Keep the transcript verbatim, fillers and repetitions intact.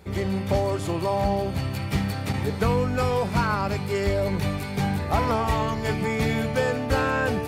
For so long, you don't know how to give. How long have you been blind?